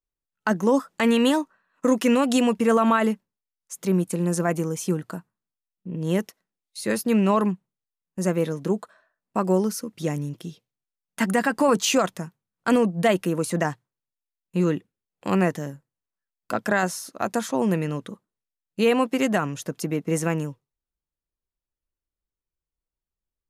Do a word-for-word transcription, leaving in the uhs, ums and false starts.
Оглох, онемел? Руки-ноги ему переломали?» — стремительно заводилась Юлька. «Нет, все с ним норм», — заверил друг, по голосу пьяненький. «Тогда какого чёрта? А ну, дай-ка его сюда!» «Юль, он это... как раз отошел на минуту. Я ему передам, чтоб тебе перезвонил».